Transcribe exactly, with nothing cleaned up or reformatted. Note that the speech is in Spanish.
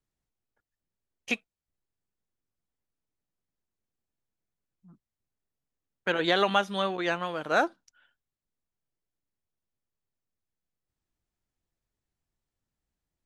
¿Qué? Pero ya lo más nuevo ya no, ¿verdad?